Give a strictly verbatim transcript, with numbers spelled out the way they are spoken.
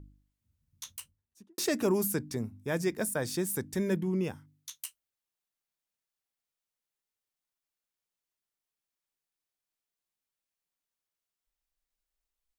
Cikin shekaru sittin, ya je ƙasashe sittin na duniya.